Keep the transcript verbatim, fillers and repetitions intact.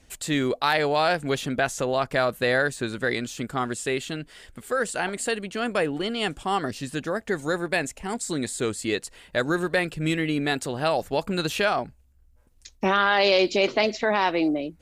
to Iowa and wish him best of luck out there. So it was a very interesting conversation. But first, I'm excited to be joined by Lynn Ann Palmer. She's the director of Riverbend's Counseling Associates at Riverbend Community Mental Health. Welcome to the show. Hi, A J. Thanks for having me.